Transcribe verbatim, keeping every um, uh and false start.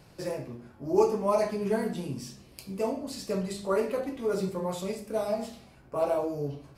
Por exemplo, o outro mora aqui nos Jardins. Então, o sistema Discord captura as informações e traz para o